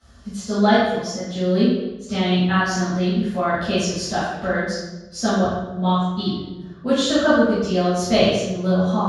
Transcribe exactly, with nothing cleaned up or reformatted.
It's delightful," said Julie, standing absently before a case of stuffed birds, somewhat moth eaten, which took up a good deal of space in the little hall.